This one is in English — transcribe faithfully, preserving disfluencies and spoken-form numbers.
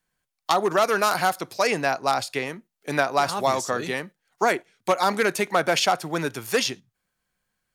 I would rather not have to play in that last game, in that last yeah, wild card game. Right. But I'm going to take my best shot to win the division.